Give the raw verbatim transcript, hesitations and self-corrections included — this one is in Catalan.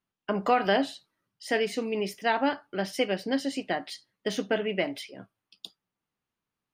Amb cordes, se li subministrava les seves necessitats de supervivència.